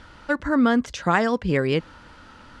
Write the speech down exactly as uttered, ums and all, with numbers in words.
per month trial period